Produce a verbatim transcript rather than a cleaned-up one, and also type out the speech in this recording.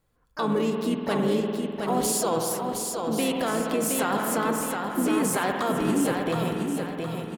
امریکی پنیر کی اور سوس بیکار کے ساتھ ساتھ بے ذائقہ بھی لگتے ہیں